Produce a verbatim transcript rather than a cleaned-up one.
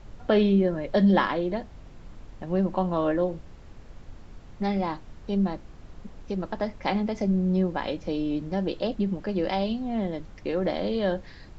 copy rồi in lại vậy đó, là nguyên một con người luôn. Nên là khi mà khi mà có tới khả năng tái sinh như vậy thì nó bị ép vô một cái dự án á, là kiểu để ờ,